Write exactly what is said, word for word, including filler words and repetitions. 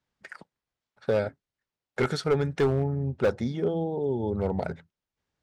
O sea, creo que solamente un platillo normal.